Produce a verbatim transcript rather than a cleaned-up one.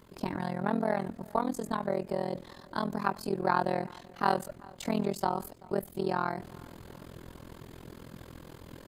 can't really remember and the performance is not very good, um, perhaps you'd rather have trained yourself with V R